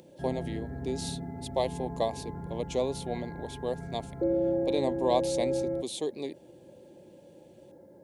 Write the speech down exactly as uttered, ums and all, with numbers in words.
point of view, this spiteful gossip of a jealous woman was worth nothing, but in a broad sense it was certainly